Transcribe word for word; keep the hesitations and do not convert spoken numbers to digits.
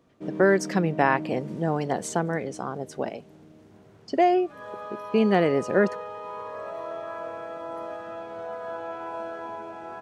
the birds coming back and knowing that summer is on its way. Today, being that it is Earth